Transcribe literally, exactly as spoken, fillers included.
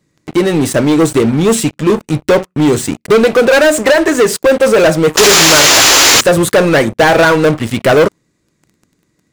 tienen mis amigos de Music Club y Top Music, donde encontrarás grandes descuentos de las mejores marcas. ¿Estás buscando una guitarra, un amplificador?